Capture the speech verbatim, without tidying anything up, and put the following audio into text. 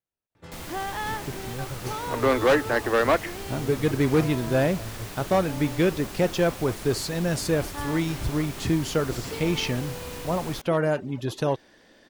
I'm doing great, thank you very much. I'm good, good to be with you today. I thought it'd be good to catch up with this N S F three thirty-two certification. Why don't we start out and you just tell